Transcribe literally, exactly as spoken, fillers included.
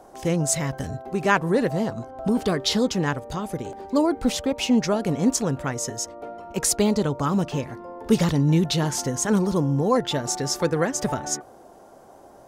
Things happen. We got rid of him, moved our children out of poverty, lowered prescription drug and insulin prices, expanded Obamacare. We got a new justice and a little more justice for the rest of us.